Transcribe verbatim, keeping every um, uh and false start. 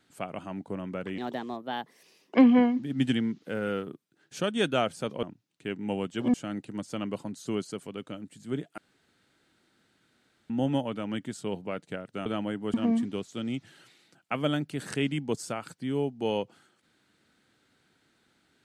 فراهم کنم برای این آدما و میدونیم شاید یه درصد آدم که مواجه بودن که مثلا بخوان سوء استفاده کنن چیزی، ولی ما آدمایی که صحبت کردن آدمایی باشن همچین داستانی، اولا که خیلی با سختی و با